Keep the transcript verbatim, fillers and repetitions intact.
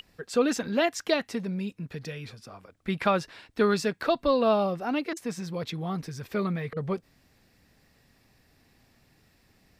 So listen, let's get to the meat and potatoes of it, because there was a couple of, and I guess this is what you want as a filmmaker, but